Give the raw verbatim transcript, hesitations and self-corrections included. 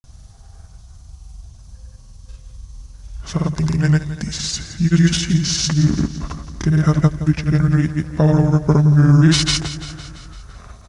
Something like this usually sleep can help regenerate power from your wrist.